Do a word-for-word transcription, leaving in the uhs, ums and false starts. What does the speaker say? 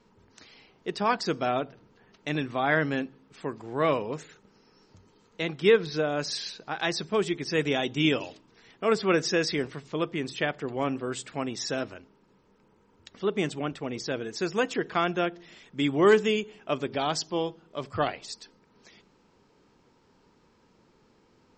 It talks about an environment for growth and gives us, I suppose you could say, the ideal. Notice what it says here in Philippians chapter one, verse twenty-seven. Philippians one twenty-seven, it says, "Let your conduct be worthy of the gospel of Christ."